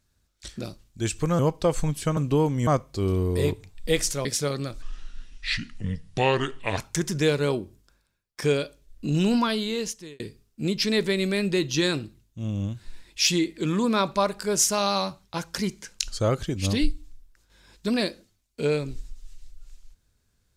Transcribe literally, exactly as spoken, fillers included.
Da. Deci până în opt a funcționat în două mii opt. E, extra, extraordinar. Și îmi pare atât de rău că nu mai este niciun eveniment de gen mm. și lumea parcă s-a acrit. S-a acrit, știi? Da. Dom'le, uh,